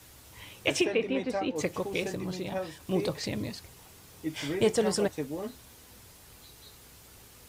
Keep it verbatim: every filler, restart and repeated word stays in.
Ja sitten tietysti itse kokee semmoisia muutoksia myöskin. It's really comfortable.